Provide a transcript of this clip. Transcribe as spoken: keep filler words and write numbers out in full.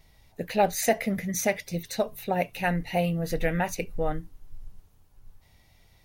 The club's second consecutive top-flight campaign was a dramatic one.